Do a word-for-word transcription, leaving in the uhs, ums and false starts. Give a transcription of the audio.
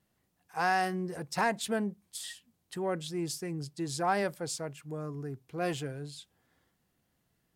And attachment towards these things, desire for such worldly pleasures,